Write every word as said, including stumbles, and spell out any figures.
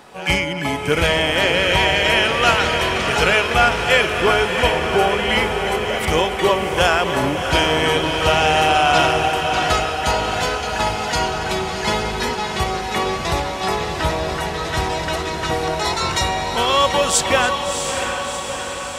Η τρέλα, η τρέλα έχω εγώ πολύ, γι' αυτό κοντά μου έλα. Όπως κάτι